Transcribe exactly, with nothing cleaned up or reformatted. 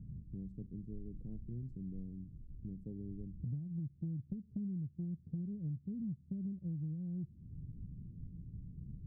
you know, step into it with confidence, and um, you know, felt really good. Bradley scored fifteen in the fourth quarter and thirty-seven overall.